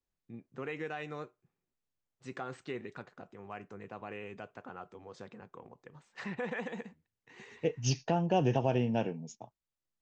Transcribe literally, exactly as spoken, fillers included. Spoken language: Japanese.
んどれぐらいの時間スケールで書くかっていうのも割とネタバレだったかなと申し訳なく思ってます。え、実感がネタバレになるんですか？